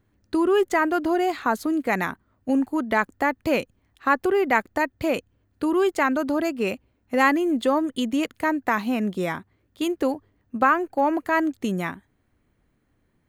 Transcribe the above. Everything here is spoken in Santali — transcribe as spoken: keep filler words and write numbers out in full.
ᱛᱩᱨᱩᱭ ᱪᱟᱸᱫᱚ ᱫᱷᱚᱨᱮ ᱦᱟᱹᱥᱩᱧ ᱠᱟᱱᱟ ᱩᱱᱠᱩ ᱰᱟᱠᱛᱟᱨ ᱴᱷᱮᱡ ᱦᱟᱹᱛᱩᱲᱤ ᱰᱟᱠᱛᱟᱨ ᱴᱷᱮᱡ ᱛᱩᱨᱩᱭ ᱪᱟᱸᱫᱚ ᱫᱷᱚᱨᱮ ᱜᱮ ᱨᱟᱱᱤᱧ ᱡᱚᱢ ᱤᱫᱤᱭᱮᱫ ᱠᱟᱱ ᱛᱟᱦᱮᱱ ᱜᱮᱭᱟ ᱠᱤᱱᱛᱩ ᱵᱟᱝ ᱠᱚᱢ ᱠᱟᱱ ᱛᱤᱧᱟ ᱾